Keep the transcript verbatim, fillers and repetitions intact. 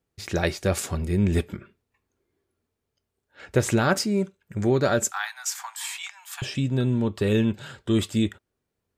leichter von den Lippen. Das Lati wurde als eines von vielen verschiedenen Modellen durch die